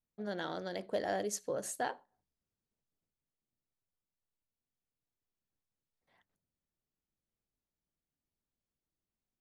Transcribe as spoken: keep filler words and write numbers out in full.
No, no, non è quella la risposta.